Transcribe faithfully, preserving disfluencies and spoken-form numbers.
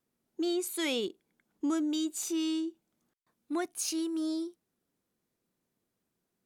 米水抹米黐，抹黐米。